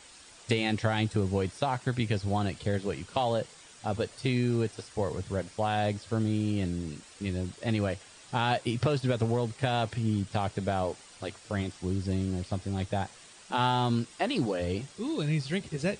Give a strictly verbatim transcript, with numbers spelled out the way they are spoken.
Dan trying to avoid soccer because, one, it cares what you call it, uh, but two, it's a sport with red flags for me. And, you know, anyway, uh, he posted about the World Cup. He talked about, like, France losing or something like that. Um, anyway. Ooh, and he's drinking. Is that